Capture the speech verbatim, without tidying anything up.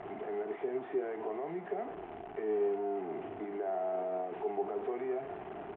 emergencia económica eh, y la convocatoria